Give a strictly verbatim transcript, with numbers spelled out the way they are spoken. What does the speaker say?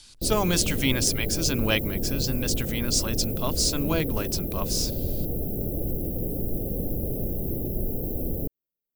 So Mister Venus mixes and Weg mixes, and Mister Venus lights and puffs and Weg lights and puffs.